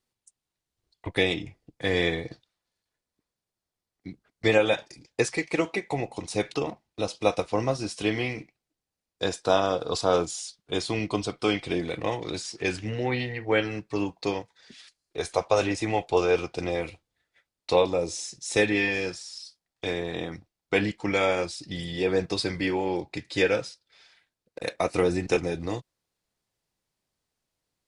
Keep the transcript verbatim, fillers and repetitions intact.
Ok. eh, Mira, la- es que creo que como concepto, las plataformas de streaming está, o sea, es, es un concepto increíble, ¿no? Es, es muy buen producto. Está padrísimo poder tener todas las series, eh, películas y eventos en vivo que quieras eh, a través de internet, ¿no?